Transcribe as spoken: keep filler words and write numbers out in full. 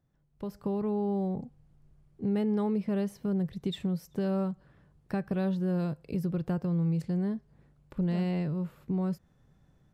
По-скоро мен много ми харесва на критичността как ражда изобретателно мислене, поне да. В моя